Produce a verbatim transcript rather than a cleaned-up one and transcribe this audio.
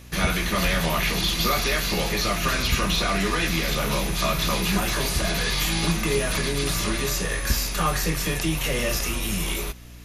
How to become air marshals. It's not their fault. It's our friends from Saudi Arabia, as I well uh, told you. Michael Savage, weekday afternoons three to six. Talk six fifty K S T E.